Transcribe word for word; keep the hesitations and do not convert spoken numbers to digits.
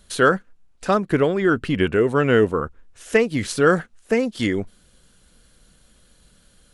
Sir? Tom could only repeat it over and over. Thank you, sir. Thank you.